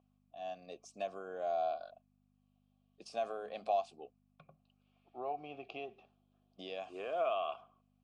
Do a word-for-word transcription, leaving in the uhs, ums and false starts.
and it's never uh, it's never impossible. Roll me the kid. Yeah. Yeah.